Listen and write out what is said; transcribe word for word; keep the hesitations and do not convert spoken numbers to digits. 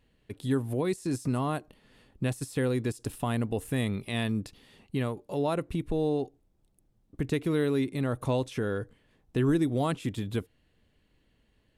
Like, your voice is not necessarily this definable thing. And, you know, a lot of people, particularly in our culture, they really want you to def-